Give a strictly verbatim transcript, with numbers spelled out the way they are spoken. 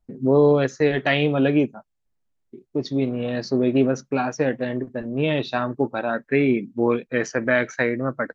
वो ऐसे टाइम अलग ही था। कुछ भी नहीं है, सुबह की बस क्लासे अटेंड करनी है, शाम को घर आते ही वो ऐसे बैक साइड में पढ़